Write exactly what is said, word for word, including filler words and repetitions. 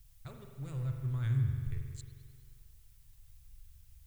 I'll look well after my own kids.